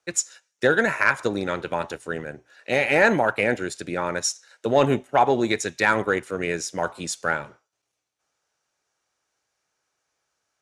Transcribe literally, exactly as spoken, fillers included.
It's they're going to have to lean on Devonta Freeman and, and Mark Andrews, to be honest. The one who probably gets a downgrade for me is Marquise Brown.